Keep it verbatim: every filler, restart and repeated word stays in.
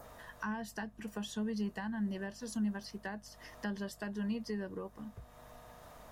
Ha estat professor visitant en diverses universitats dels Estats Units i d'Europa.